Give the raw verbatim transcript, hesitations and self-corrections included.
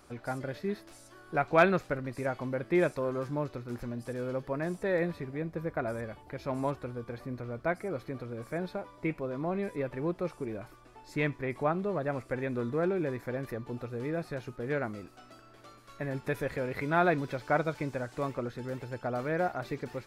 el Can Resist, la cual nos permitirá convertir a todos los monstruos del cementerio del oponente en sirvientes de calavera, que son monstruos de trescientos de ataque, doscientos de defensa, tipo demonio y atributo oscuridad, siempre y cuando vayamos perdiendo el duelo y la diferencia en puntos de vida sea superior a mil. En el T C G original hay muchas cartas que interactúan con los sirvientes de calavera, así que pues